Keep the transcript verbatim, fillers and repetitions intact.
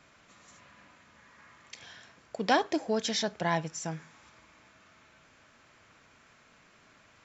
куда ты хочешь отправиться